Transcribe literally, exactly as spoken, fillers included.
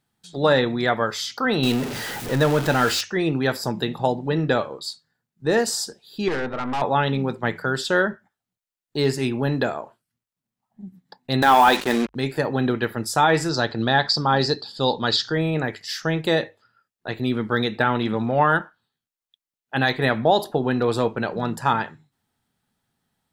display, we have our screen, and then within our screen, we have something called windows. This here that I'm outlining with my cursor is a window. And now I can make that window different sizes. I can maximize it to fill up my screen. I can shrink it. I can even bring it down even more. And I can have multiple windows open at one time.